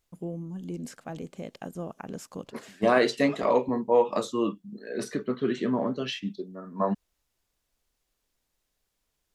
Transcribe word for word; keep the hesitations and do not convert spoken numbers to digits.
Ruhm, Lebensqualität, also alles gut. Ja, ich denke auch, man braucht, also es gibt natürlich immer Unterschiede. Ne? Man